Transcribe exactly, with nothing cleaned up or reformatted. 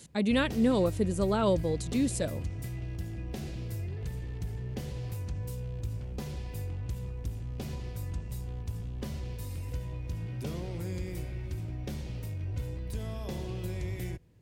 I do not know if it is allowable to do so.